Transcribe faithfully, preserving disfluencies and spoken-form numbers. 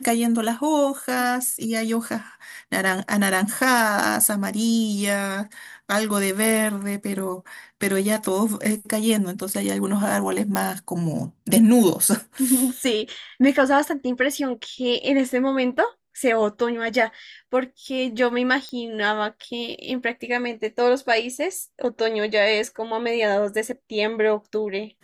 cayendo las hojas y hay hojas naran- anaranjadas, amarillas, algo de verde, pero, pero ya todo eh, cayendo. Entonces hay algunos árboles más como desnudos. Sí, me causa bastante impresión que en este momento sea otoño allá, porque yo me imaginaba que en prácticamente todos los países otoño ya es como a mediados de septiembre, octubre.